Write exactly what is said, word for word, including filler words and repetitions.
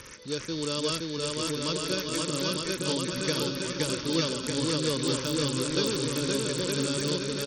Ya aseguraba, aseguraba marca, marca, marca, con mercado, aseguraba que